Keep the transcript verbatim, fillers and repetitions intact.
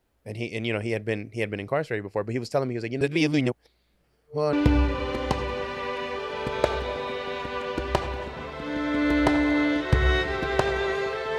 And he, and you know, he had been, he had been incarcerated before, but he was telling me, he was like, you know, well,